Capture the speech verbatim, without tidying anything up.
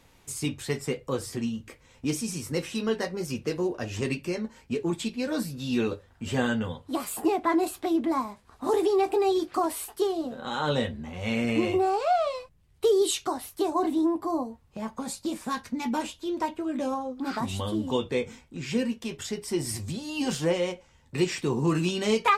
Jsi přece oslík. Jestli jsi nevšiml, tak mezi tebou a Žerikem je určitý rozdíl, že ano? Jasně, pane Spejble. Horvínek nejí kosti. Ale ne. Ne, ty jíš kosti, Horvínku. Já kosti fakt nebaštím, taťuldo. Nebaštím. Mankote, Žerik je přece zvíře, kdežto Horvínek...